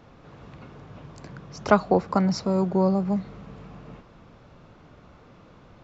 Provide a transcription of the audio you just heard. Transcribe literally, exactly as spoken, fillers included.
страховка на свою голову